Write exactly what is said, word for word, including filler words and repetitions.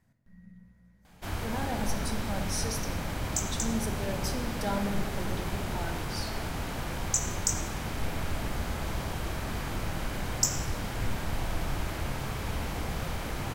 Grenada has a two-party system, which means that there are two dominant political parties.